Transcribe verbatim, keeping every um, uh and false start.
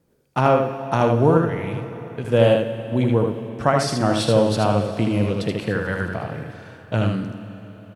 I, I worry that we were pricing ourselves out of being able to take care of everybody. Um,